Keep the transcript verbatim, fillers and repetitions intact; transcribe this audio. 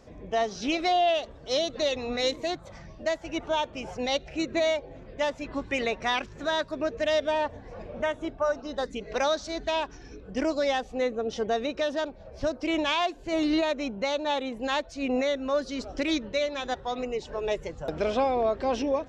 Да живее еден месец, да си ги плати сметките, да си купи лекарства ако му треба, да си појди да си прошета. Друго јас не знам што да ви кажам, со тринаесет илјади денари, значи не можеш три дена да поминеш во месецот. Држава кажува